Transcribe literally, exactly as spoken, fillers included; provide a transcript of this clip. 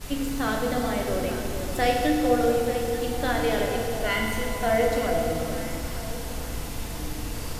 Kit സ്ഥാപിതമായതോടെ cycle പോളോയുടെ ഇക്കാലയളവിൽ ഫ്രാൻസിൽ തഴച്ചു വളർന്നു.